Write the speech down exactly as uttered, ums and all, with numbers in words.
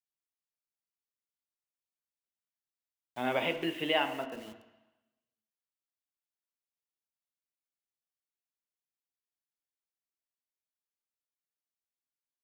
انا بحب الفيليه عامه يعني.